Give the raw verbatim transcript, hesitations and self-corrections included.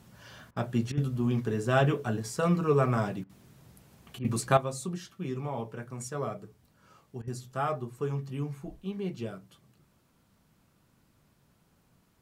a pedido do empresário Alessandro Lanari, que buscava substituir uma ópera cancelada. O resultado foi um triunfo imediato.